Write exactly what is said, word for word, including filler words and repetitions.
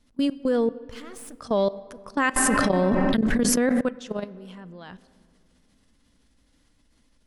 We will pacicle the classical and preserve what joy we have left.